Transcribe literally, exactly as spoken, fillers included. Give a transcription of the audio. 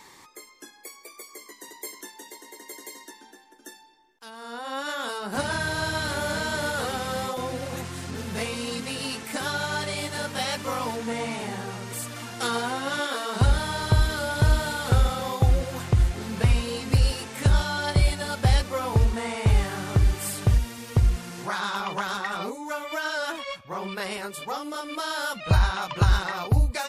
Romance, rum, blah, blah, ooga,